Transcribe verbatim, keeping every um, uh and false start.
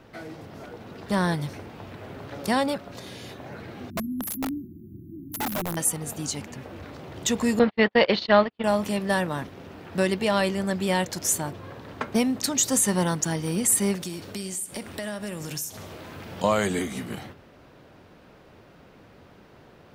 Yani. Yani... ...derseniz diyecektim. Çok uygun fiyata eşyalı kiralık evler var. Böyle bir aylığına bir yer tutsak. Hem Tunç da sever Antalya'yı. Sevgi, biz hep beraber oluruz. Aile gibi.